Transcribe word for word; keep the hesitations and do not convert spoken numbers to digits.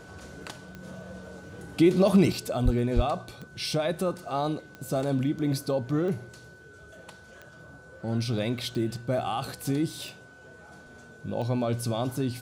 Geht noch nicht an René Rapp, scheitert an seinem Lieblingsdoppel und Schrenk steht bei achtzig. Noch einmal zwanzig.